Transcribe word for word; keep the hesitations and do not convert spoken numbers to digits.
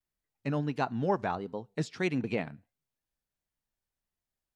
and only got more valuable as trading began.